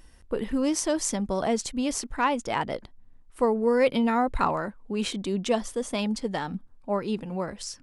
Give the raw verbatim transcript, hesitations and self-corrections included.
But who is so simple as to be surprised at it? For were it in our power, we should do just the same to them, or even worse.